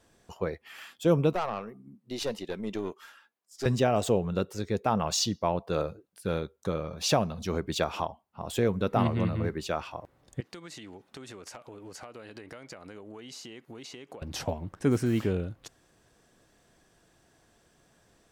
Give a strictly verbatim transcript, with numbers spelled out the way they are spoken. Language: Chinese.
会，所以我们的大脑粒线体的密度增加的时候，我们的这个大脑细胞的这个效能就会比较好，好，所以我们的大脑功能会比较好。嗯欸、对不起，我对不起，我插我我插断一下，对你刚刚讲那个微血微血管床，这个是一个